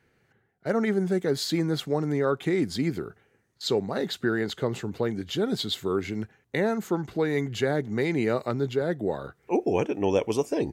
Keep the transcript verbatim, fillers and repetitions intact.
I don't even think I've seen this one in the arcades either, so my experience comes from playing the Genesis version and from playing Jag Mania on the Jaguar. Oh, I didn't know that was a thing.